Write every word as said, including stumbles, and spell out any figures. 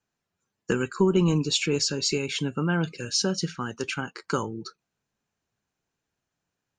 The Recording Industry Association of America certified the track gold.